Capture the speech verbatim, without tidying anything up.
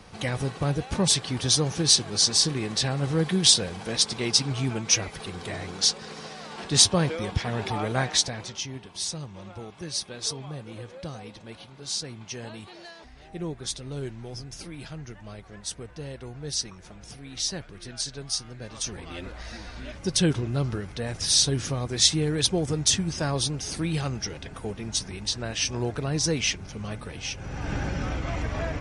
gathered by the prosecutor's office in the Sicilian town of Ragusa investigating human trafficking gangs. Despite the apparently relaxed attitude of some on board this vessel, many have died making the same journey. In August alone, more than three hundred migrants were dead or missing from three separate incidents in the Mediterranean. The total number of deaths so far this year is more than two thousand three hundred, according to the International Organization for Migration.